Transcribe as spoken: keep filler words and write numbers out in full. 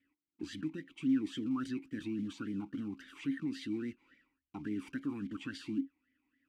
Zbytek činil soumaři, kteří museli napnout všechny síly, aby v takovém počasí